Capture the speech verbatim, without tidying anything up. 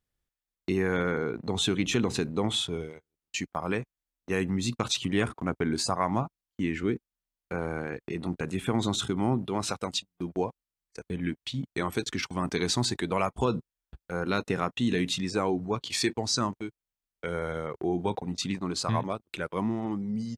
Et euh, dans ce rituel, dans cette danse euh, tu parlais, il y a une musique particulière qu'on appelle le sarama qui est jouée. Euh, et donc, tu as différents instruments, dont un certain type de bois qui s'appelle le pi. Et en fait, ce que je trouvais intéressant, c'est que dans la prod, euh, la thérapie, il a utilisé un hautbois qui fait penser un peu euh, au hautbois qu'on utilise dans le sarama. Mm. Donc, il a vraiment mis